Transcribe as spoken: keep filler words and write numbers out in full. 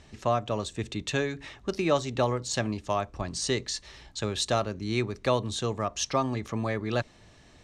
five dollars fifty-two, with the Aussie dollar at seventy-five point six. So we've started the year with gold and silver up strongly from where we left.